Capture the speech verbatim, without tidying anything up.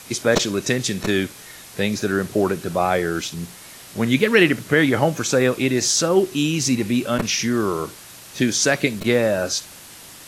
special attention to things that are important to buyers. And when you get ready to prepare your home for sale, it is so easy to be unsure, to second guess